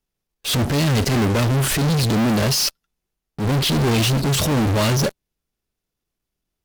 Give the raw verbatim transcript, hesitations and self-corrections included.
Son père était le baron Félix de Menas, banquier d'origine austro-hongroise,